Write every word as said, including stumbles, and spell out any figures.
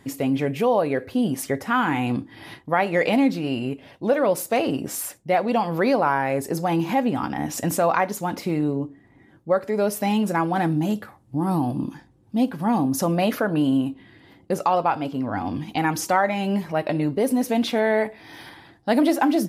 these things, your joy, your peace, your time, right? Your energy, literal space that we don't realize is weighing heavy on us. And so I just want to work through those things, and I want to make room, make room. So May for me is all about making room. And I'm starting like a new business venture. Like I'm just, I'm just